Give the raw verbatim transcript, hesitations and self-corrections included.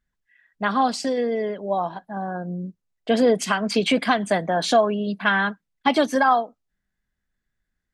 然后是我嗯，就是长期去看诊的兽医，他他就知道